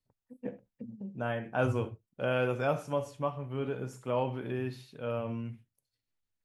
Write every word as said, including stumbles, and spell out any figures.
Nein, also äh, das Erste, was ich machen würde, ist, glaube ich, ähm,